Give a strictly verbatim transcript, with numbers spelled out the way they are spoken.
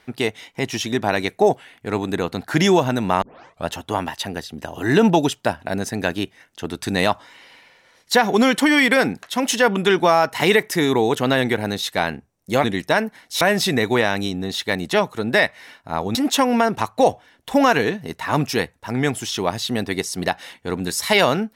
함께 해주시길 바라겠고 여러분들의 어떤 그리워하는 마음 저 또한 마찬가지입니다. 얼른 보고 싶다라는 생각이 저도 드네요. 자, 오늘 토요일은 청취자분들과 다이렉트로 전화 연결하는 시간. 오늘 일단 시란시 내 고향이 있는 시간이죠. 그런데 아, 오늘 신청만 받고 통화를 다음 주에 박명수 씨와 하시면 되겠습니다. 여러분들 사연